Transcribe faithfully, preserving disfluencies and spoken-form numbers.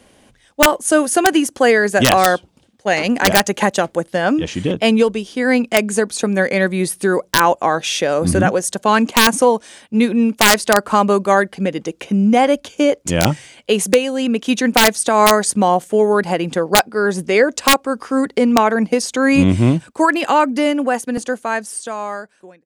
Well, so some of these players that yes. are playing, yeah. I got to catch up with them. Yes, you did. And you'll be hearing excerpts from their interviews throughout our show. Mm-hmm. So that was Stephon Castle, Newton, five-star combo guard committed to Connecticut. Yeah. Ace Bailey, McEachern, five-star, small forward heading to Rutgers, their top recruit in modern history. Mm-hmm. Courtney Ogden, Westminster, five-star. Going to